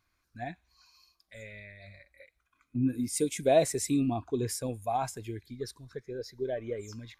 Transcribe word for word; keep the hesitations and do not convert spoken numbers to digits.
né? É, e se eu tivesse assim uma coleção vasta de orquídeas, com certeza seguraria aí uma de